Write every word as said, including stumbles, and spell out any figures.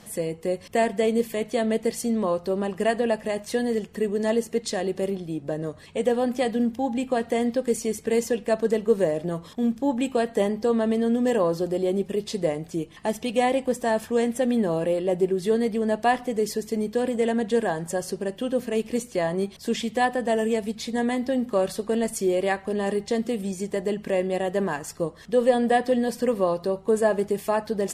Sete tarda in effetti a mettersi in moto malgrado la creazione del Tribunale Speciale per il Libano e davanti ad un pubblico attento che si è espresso il capo del governo, un pubblico attento ma meno numeroso degli anni precedenti. A spiegare questa affluenza minore la delusione di una parte dei sostenitori della maggioranza, soprattutto fra i cristiani, suscitata dal riavvicinamento in corso con la Siria con la recente visita del Premier a Damasco. Dove è andato il nostro voto? Cosa avete fatto del